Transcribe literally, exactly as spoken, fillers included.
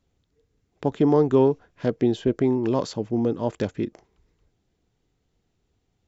Pokemon Go has been sweeping lots of women off their feet